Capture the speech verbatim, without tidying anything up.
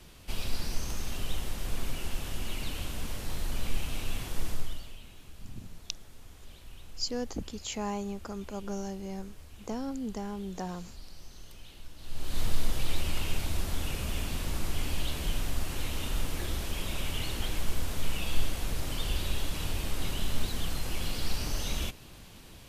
Все-таки чайником по голове. Дам, дам, дам.